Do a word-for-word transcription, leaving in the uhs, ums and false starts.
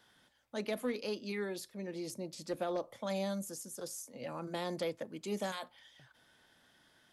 like every eight years, communities need to develop plans. This is a, you know, a mandate that we do that.